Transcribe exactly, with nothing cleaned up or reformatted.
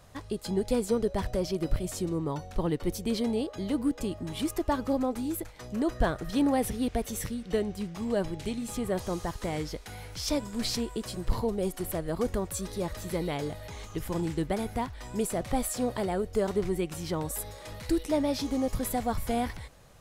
est une occasion de partager de précieux moments. Pour le petit déjeuner, le goûter ou juste par gourmandise, nos pains, viennoiseries et pâtisseries donnent du goût à vos délicieux instants de partage. Chaque bouchée est une promesse de saveur authentique et artisanale. Le fournil de Balata met sa passion à la hauteur de vos exigences. Toute la magie de notre savoir-faire